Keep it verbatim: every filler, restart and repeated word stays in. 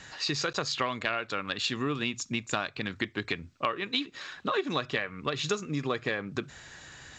she's such a strong character, and like she really needs needs that kind of good booking, or you know, not even like um like she doesn't need like um the